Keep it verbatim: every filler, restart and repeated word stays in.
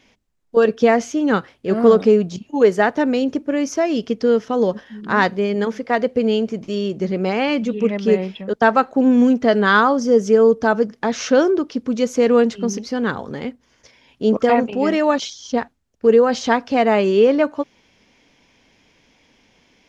Porque assim, ó, eu Ah, coloquei o D I U exatamente por isso aí que tu falou. Ah, uhum. de não ficar dependente de, de remédio, De porque remédio. eu tava com muita náuseas e eu tava achando que podia ser o Sim. anticoncepcional, né? É, Então, por amiga. eu achar, por eu achar que era ele, eu